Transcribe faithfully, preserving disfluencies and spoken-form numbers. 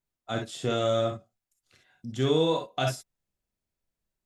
अच्छा, जो अस